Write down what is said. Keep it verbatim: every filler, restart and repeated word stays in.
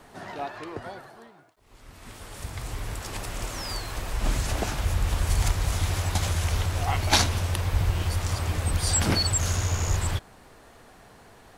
Got two of them.